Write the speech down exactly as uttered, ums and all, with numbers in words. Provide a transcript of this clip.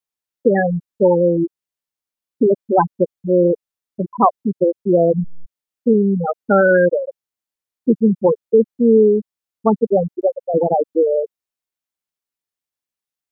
sharing stories to a collective group can help people feel seen or heard or seeking for issues. Once again, she doesn't know what I did.